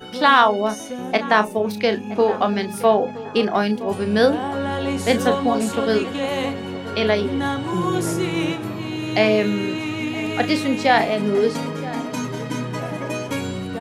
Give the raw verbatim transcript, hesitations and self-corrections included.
klar over, at der er forskel på, om man får en øjendråbe med benzalkoniumklorid eller i. Øhm, og det synes jeg er noget,